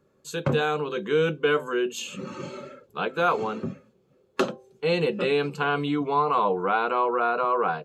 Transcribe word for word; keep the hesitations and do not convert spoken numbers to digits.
Sit down with a good beverage, like that one, any damn time you want. All right, all right, all right.